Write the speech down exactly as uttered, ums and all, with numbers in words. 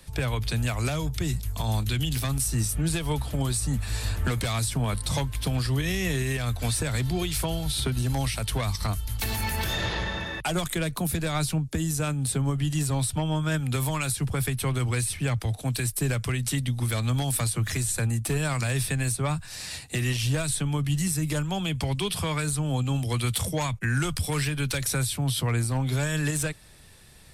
espère obtenir l'A O P en deux mille vingt-six. Nous évoquerons aussi l'opération Troc-ton-jouet et un concert ébouriffant ce dimanche à Thouars. Alors que la Confédération paysanne se mobilise en ce moment même devant la sous-préfecture de Bressuire pour contester la politique du gouvernement face aux crises sanitaires, la F N S E A et les J A se mobilisent également, mais pour d'autres raisons, au nombre de trois. Le projet de taxation sur les engrais, les